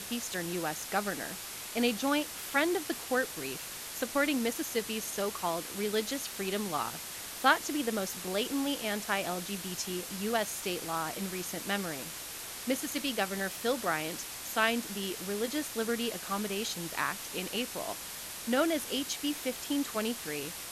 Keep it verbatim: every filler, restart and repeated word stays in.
northeastern U S governor, in a joint Friend of the Court brief supporting Mississippi's so-called religious freedom law, thought to be the most blatantly anti-L G B T U S state law in recent memory. Mississippi Governor Phil Bryant signed the Religious Liberty Accommodations Act in April, known as H B fifteen twenty-three,